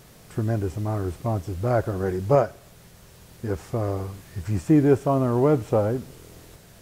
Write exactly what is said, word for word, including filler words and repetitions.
tremendous amount of responses back already. But if, uh, if you see this on our website,